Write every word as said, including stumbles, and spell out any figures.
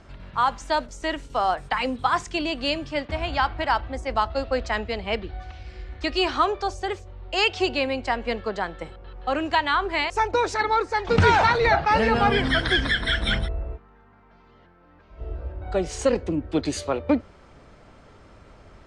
आप सब सिर्फ टाइम पास के लिए गेम खेलते हैं या फिर आप में से वाकई कोई चैंपियन है भी? क्योंकि हम तो सिर्फ एक ही गेमिंग चैंपियन को जानते हैं और उनका नाम है संतोष शर्मा। और संतोष जी तालियां तालियां मारिए संतोष जी। कैसे तुम प्रतिस्पर्धी?